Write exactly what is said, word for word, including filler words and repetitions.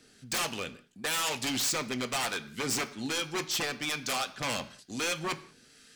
Dublin, now do something about it. Visit live with champion dot com. Live with